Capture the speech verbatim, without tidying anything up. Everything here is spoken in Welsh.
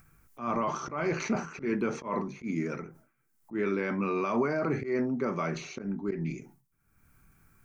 Ar ochrau llychlyd y ffordd hir, gwelem lawer hen gyfaill yn gwenu.